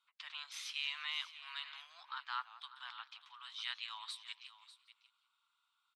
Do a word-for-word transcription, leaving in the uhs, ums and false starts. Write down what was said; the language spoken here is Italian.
Mettere insieme un menù adatto per la tipologia di ospiti.